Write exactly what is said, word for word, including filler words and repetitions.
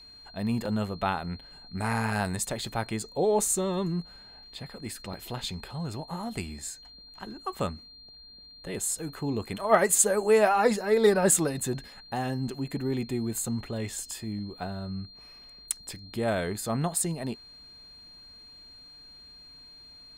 I need another baton. Man, this texture pack is awesome. Check out these like flashing colours. What are these? I love them. They are so cool looking. Alright, so we're alien isolated, and we could really do with some place to um, to go. So I'm not seeing any...